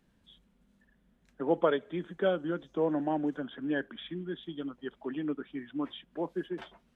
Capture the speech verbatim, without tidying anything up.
Εγώ παραιτήθηκα διότι το όνομά μου ήταν σε μια επισύνδεση για να διευκολύνω το χειρισμό της υπόθεσης